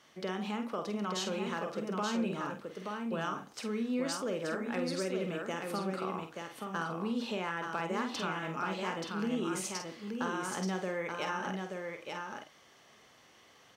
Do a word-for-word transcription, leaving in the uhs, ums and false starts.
done hand quilting, and I'll show you how to put the binding on. Well, three years later, I was ready to make that phone call. Uh, we had, by that time, I had at least uh, another uh, another. Uh,